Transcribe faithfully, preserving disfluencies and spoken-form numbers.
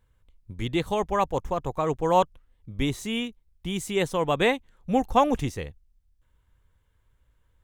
বিদেশৰ পৰা পঠোৱা টকাৰ ওপৰত বেছি টি চি এছ ৰ বাবে মোৰ খং উঠিছে।